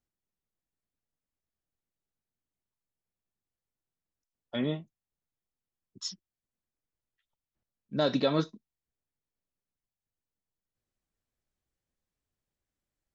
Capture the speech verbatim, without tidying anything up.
A mí me- no, digamos,